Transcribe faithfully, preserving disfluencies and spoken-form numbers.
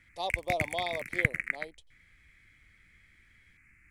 Stop about a mile up here at night.